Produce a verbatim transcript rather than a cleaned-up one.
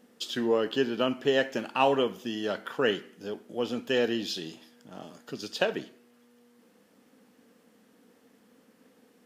to uh, get it unpacked and out of the uh, crate. It wasn't that easy because uh, it's heavy.